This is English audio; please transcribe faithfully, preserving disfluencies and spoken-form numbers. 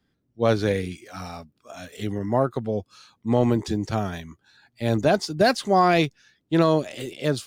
was a uh, a remarkable moment in time. And that's that's why, you know, as